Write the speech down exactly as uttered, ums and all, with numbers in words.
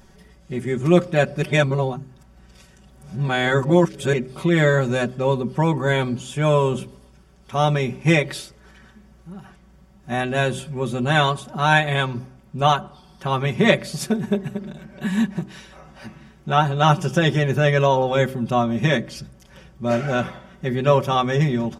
If you've looked at the hymnal, Mayor Gorst made it clear that though the program shows Tommy Hicks, and as was announced, I am not Tommy Hicks. not, not to take anything at all away from Tommy Hicks. But uh, if you know Tommy, you'll